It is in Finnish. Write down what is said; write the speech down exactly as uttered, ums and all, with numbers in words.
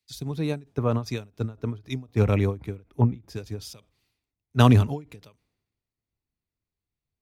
semmoisen jännittävän asian, että nämä tämmöiset immateriaalioikeudet on itse asiassa, nämä on ihan oikeita.